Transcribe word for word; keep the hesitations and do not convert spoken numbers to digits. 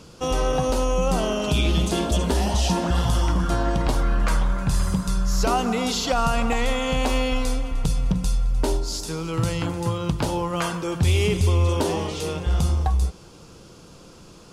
Sun is shining, still the rain will pour on the people.